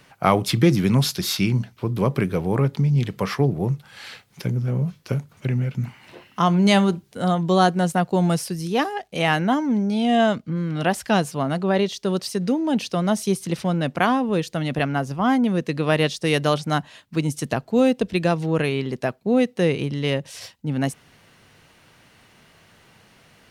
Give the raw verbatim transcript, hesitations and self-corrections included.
А у тебя девяносто семь. Вот два приговора отменили. Пошел вон. Тогда вот так примерно. А у меня вот была одна знакомая судья, и она мне рассказывала. Она говорит, что вот все думают, что у нас есть телефонное право, и что мне прям названивают, и говорят, что я должна вынести такой-то приговор, или такой-то, или не выносить.